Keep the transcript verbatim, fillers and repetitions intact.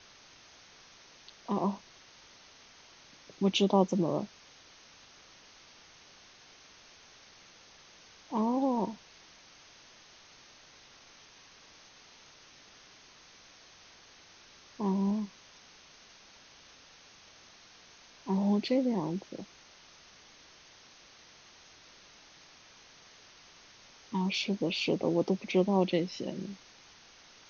哦，我知道怎么了。哦，哦，哦，这个样子。啊，是的，是的，我都不知道这些呢。